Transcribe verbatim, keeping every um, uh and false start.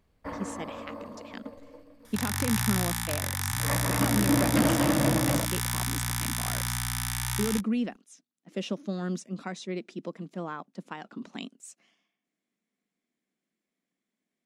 he said happened to him. He talked to Internal Affairs, the Department of Records to investigate problems behind bars. He wrote a grievance, official forms incarcerated people can fill out to file complaints.